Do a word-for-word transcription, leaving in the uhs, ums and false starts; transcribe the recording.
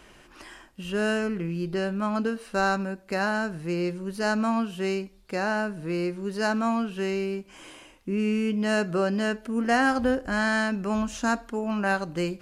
Je lui demande, femme, qu'avez-vous à manger, qu'avez-vous à manger? Une bonne poularde, un bon chapon lardé,